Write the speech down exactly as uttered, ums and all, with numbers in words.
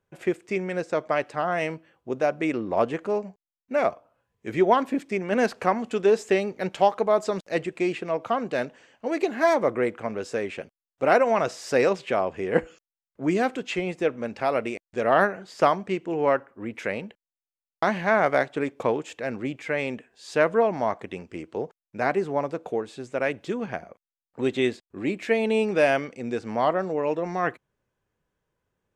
fifteen minutes of my time, would that be logical? No. If you want fifteen minutes, come to this thing and talk about some educational content, and we can have a great conversation. But I don't want a sales job here. We have to change their mentality. There are some people who are retrained. I have actually coached and retrained several marketing people. That is one of the courses that I do have, which is retraining them in this modern world of marketing.